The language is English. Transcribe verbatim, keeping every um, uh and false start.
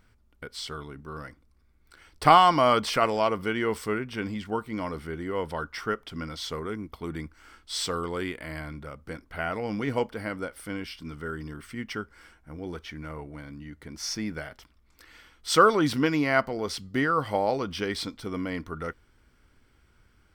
at Surly Brewing. Tom uh, shot a lot of video footage, and he's working on a video of our trip to Minnesota, including Surly and uh, Bent Paddle, and we hope to have that finished in the very near future, and we'll let you know when you can see that. Surly's Minneapolis Beer Hall, adjacent to the main production